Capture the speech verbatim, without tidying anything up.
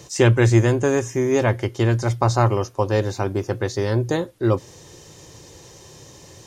Si el presidente decidiera que quiere traspasar los poderes al vicepresidente, lo